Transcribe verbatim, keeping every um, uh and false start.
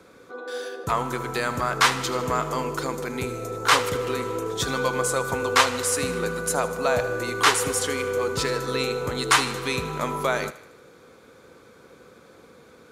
I don't give a damn, I enjoy my own company, comfortably chilling by myself, I'm the one you see, like the top light of your Christmas tree, or Jet Li on your T V, I'm fine.